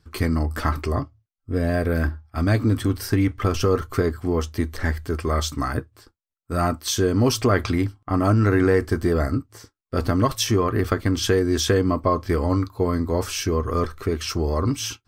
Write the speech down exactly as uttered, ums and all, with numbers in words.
Volcano Katla, where uh, a magnitude three plus earthquake was detected last night. That's uh, most likely an unrelated event, but I'm not sure if I can say the same about the ongoing offshore earthquake swarms